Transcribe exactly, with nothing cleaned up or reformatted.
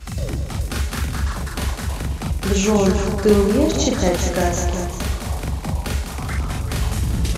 Джон, ты умеешь читать сказки?